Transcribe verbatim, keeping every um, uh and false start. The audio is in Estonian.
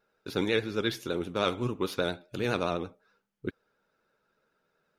See on Jeesuse ristilemise päev kurbuse ja leinapäev.